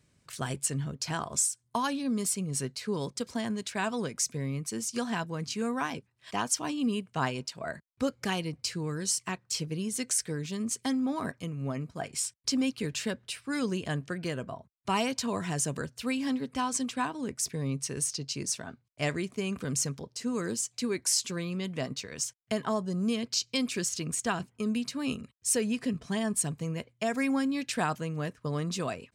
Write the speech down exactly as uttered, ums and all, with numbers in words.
flights and hotels. All you're missing is a tool to plan the travel experiences you'll have once you arrive. That's why you need Viator. Book guided tours, activities, excursions, and more in one place to make your trip truly unforgettable. Viator has over three hundred thousand travel experiences to choose from. Everything from simple tours to extreme adventures and all the niche, interesting stuff in between. So you can plan something that everyone you're traveling with will enjoy.